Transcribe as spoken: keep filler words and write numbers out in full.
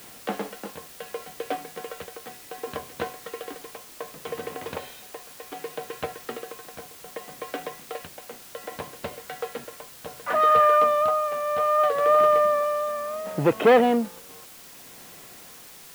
וקרן